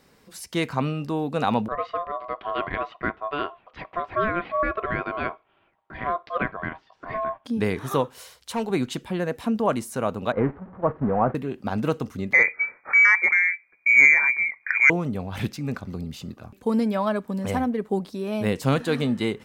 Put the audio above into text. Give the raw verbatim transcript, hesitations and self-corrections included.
스키 감독은 아마 뭐 네, 그래서 천구백육십팔 년에 판도 아리스라든가 엘토포 같은 영화들을 만들었던 분인데 좋은 영화를 찍는 감독님이십니다. 보는 영화를 보는 네. 사람들이 보기에 네, 전형적인 이제